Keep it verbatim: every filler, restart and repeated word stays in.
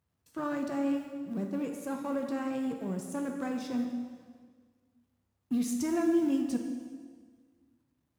Friday, whether it's a holiday or a celebration, you still only need to